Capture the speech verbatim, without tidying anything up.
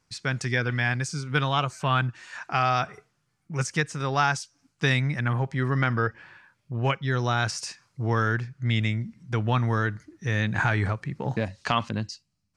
spent together, man. This has been a lot of fun. Uh, let's get to the last thing, and I hope you remember what your last word, meaning the one word, and how you help people. Yeah, confidence.